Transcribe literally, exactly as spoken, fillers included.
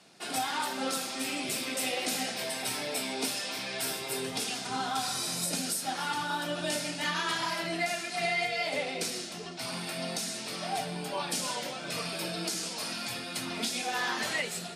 Here I